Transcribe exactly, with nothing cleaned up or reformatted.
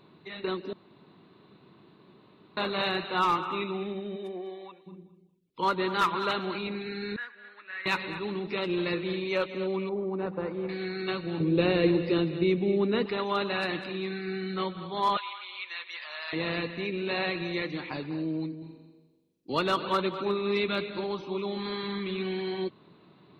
لا تعقلون قد نعلم إنه ليحزنك الذي يقولون فإنهم لا يكذبونك ولكن الظالمين بآيات الله يجحدون ولقد كذبت رسل من